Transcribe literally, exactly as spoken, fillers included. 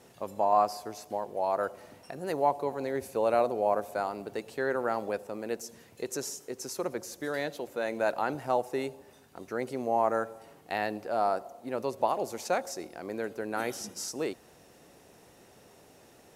of Voss or Smart Water, and then they walk over and they refill it out of the water fountain, but they carry it around with them, and it's, it's, a, it's a sort of experiential thing that I'm healthy, I'm drinking water, and uh, you know, those bottles are sexy. I mean, they're, they're nice, sleek.